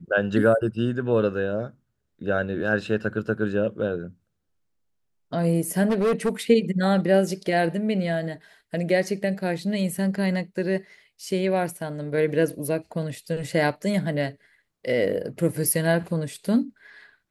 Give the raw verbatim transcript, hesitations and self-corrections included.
Bence gayet iyiydi bu arada ya. Yani her şeye takır takır cevap verdin. Ay sen de böyle çok şeydin ha, birazcık gerdin beni yani. Hani gerçekten karşında insan kaynakları şeyi var sandım. Böyle biraz uzak konuştun, şey yaptın ya hani, e, profesyonel konuştun.